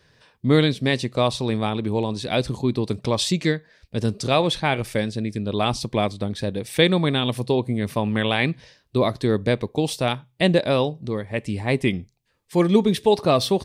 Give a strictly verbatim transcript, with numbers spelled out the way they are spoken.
Merlin's Magic Castle in Walibi Holland is uitgegroeid tot een klassieker met een trouwe schare fans en niet in de laatste plaats dankzij de fenomenale vertolkingen van Merlijn door acteur Beppe Costa en de uil door Hetty Heiting. Voor de Loopings podcast zocht